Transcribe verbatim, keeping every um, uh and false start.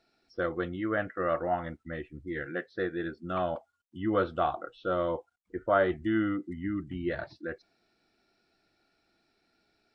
So when you enter a wrong information here, let's say there is no U S dollar. So if I do U D S, let's